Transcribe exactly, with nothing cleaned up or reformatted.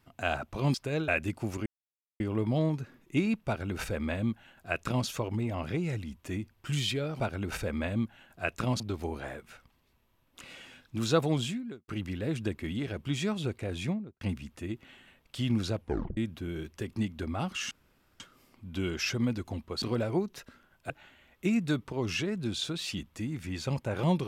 apprend-elle à découvrir le monde et, par le fait même, à transformer en réalité plusieurs par le fait même à transformer de vos rêves. Nous avons eu le privilège d'accueillir à plusieurs occasions notre invité qui nous a parlé de techniques de marche, de chemin de compost sur la route et de projets de société visant à rendre